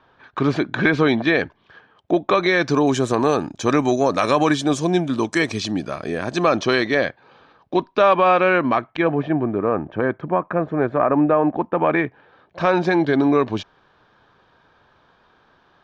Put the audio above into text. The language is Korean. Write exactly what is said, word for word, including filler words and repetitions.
그래서, 그래서 이제 꽃가게에 들어오셔서는 저를 보고 나가버리시는 손님들도 꽤 계십니다. 예, 하지만 저에게 꽃다발을 맡겨보신 분들은 저의 투박한 손에서 아름다운 꽃다발이 탄생되는 걸 보시